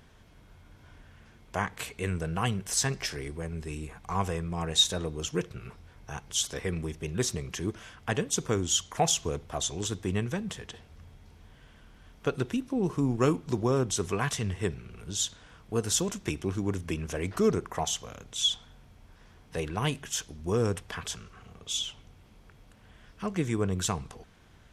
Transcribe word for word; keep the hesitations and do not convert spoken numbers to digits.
Back in the ninth century, when the Ave Maris Stella was written, that's the hymn we've been listening to, I don't suppose crossword puzzles had been invented. But the people who wrote the words of Latin hymns were the sort of people who would have been very good at crosswords. They liked word patterns. I'll give you an example.